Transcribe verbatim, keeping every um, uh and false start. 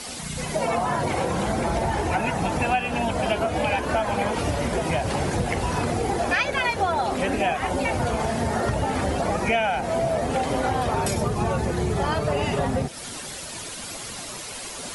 আমি ধরতে পারিনি মূর্তিটা, তোমার একটা মনে হচ্ছে